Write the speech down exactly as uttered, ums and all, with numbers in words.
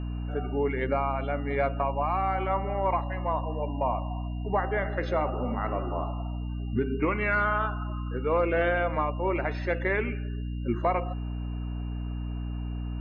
تقول إذا لم يتظالموا رحمهم الله، وبعدين حسابهم على الله. بالدنيا هذول ما طول هالشكل الفرق